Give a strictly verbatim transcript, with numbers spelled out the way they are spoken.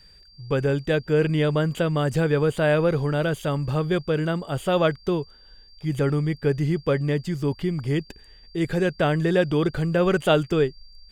बदलत्या कर नियमांचा माझ्या व्यवसायावर होणारा संभाव्य परिणाम असा वाटतो की जणू मी कधीही पडण्याची जोखीम घेत एखाद्या ताणलेल्या दोरखंडावर चालतोय.